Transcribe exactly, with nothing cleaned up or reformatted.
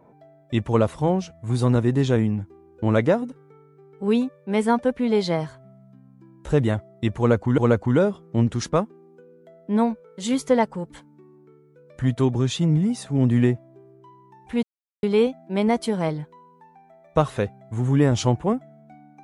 Et pour la frange, vous en avez déjà une. On la garde? Oui, mais un peu plus légère. Très bien. Et pour la couleur, pour la couleur, on ne touche pas? Non, juste la coupe. Plutôt brushing lisse ou ondulé? Plutôt ondulé, mais naturel. Parfait. Vous voulez un shampoing?